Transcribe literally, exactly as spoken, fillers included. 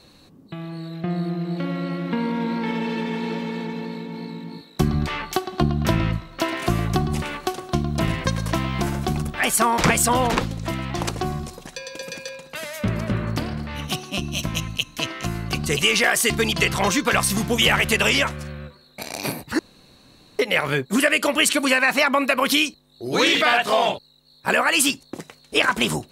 Pressons, pressons. C'est déjà assez pénible d'être en jupe, alors si vous pouviez arrêter de rire. C'est nerveux. Vous avez compris ce que vous avez à faire, bande d'abrutis? Oui, patron. Alors allez-y. Et rappelez-vous,